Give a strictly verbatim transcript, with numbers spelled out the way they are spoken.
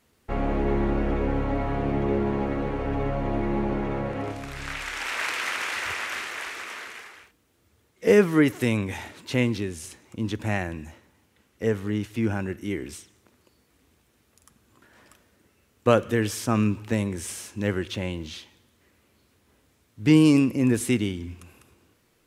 Everything changes in Japan every few hundred years. But there's some things never change. Being in the city,